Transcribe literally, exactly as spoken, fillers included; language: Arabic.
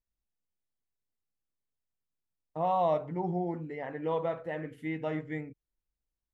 اه، بلو هول يعني اللي هو بقى بتعمل فيه دايفنج.